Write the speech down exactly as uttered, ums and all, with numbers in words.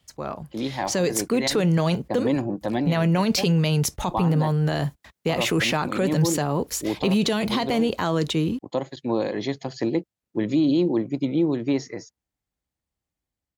as well. So it's good to anoint them. Now, anointing means popping them on the, the actual chakra themselves. If you don't have any allergy,